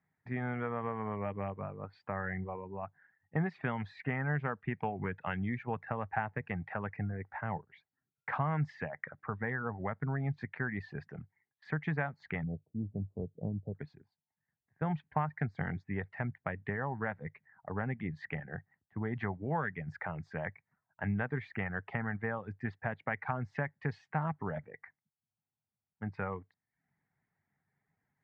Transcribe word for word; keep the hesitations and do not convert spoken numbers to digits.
Blah, blah, blah, blah, blah, blah, blah, blah, starring blah, blah, blah. In this film, scanners are people with unusual telepathic and telekinetic powers. CONSEC, a purveyor of weaponry and security system, searches out scanners to use them for its own purposes. The film's plot concerns the attempt by Daryl Revok, a renegade scanner, to wage a war against CONSEC. Another scanner, Cameron Vale, is dispatched by CONSEC to stop Revok. And so,